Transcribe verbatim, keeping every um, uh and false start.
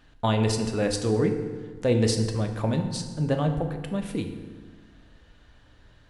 I listen to their story, they listen to my comments, and then I pocket my fee.